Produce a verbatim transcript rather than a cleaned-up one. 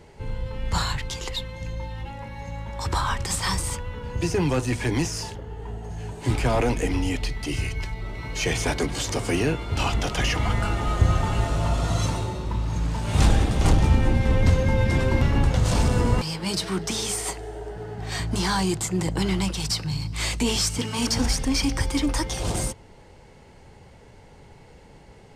Bahar gelir. O bahar da sensin. Bizim vazifemiz hünkârın emniyeti değil, Şehzade Mustafa'yı tahta taşımak. Mecbur değilsin. Nihayetinde önüne geçmeye, değiştirmeye çalıştığın şey kaderin ta kendisi.